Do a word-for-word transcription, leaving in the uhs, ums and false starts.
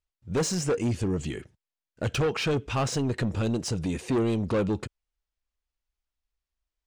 This is the Ether Review, a talk show passing the components of the Ethereum global